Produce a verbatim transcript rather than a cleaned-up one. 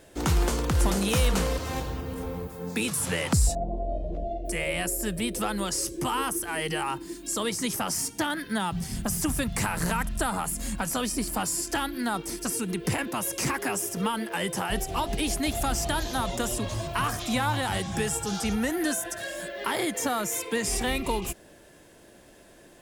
Von jedem Beatswitch. Der erste Beat war nur Spaß, Alter. Als ob ich's nicht verstanden hab, was du für einen Charakter hast. Als ob ich nicht verstanden hab, dass du in die Pampers kackerst, Mann, Alter. Als ob ich nicht verstanden hab, dass du acht Jahre alt bist und die Mindestaltersbeschränkung